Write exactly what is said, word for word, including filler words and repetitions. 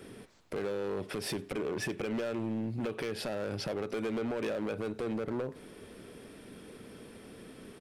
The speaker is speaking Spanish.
pero pues si, si premian lo que es saber de memoria en vez de entenderlo,